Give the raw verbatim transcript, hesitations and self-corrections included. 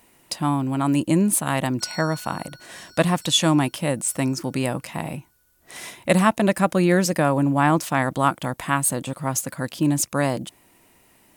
tone when on the inside I'm terrified, but have to show my kids things will be okay. It happened a couple years ago when wildfire blocked our passage across the Carquinez Bridge.